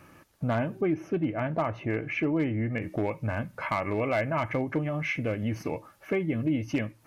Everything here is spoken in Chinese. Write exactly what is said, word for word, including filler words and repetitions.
南卫斯理安大学是位于美国南卡罗来纳州中央市的一所非营利性